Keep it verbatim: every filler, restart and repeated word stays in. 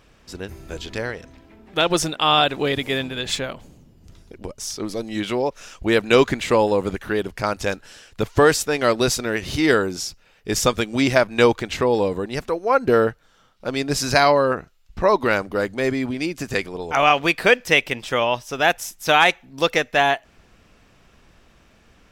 Resident vegetarian. That was an odd way to get into this show. It was. It was unusual. We have no control over the creative content. The first thing our listener hears is something we have no control over. And you have to wonder, I mean, this is our program, Greg. Maybe we need to take a little... Oh, well, we could take control. So that's so I look at that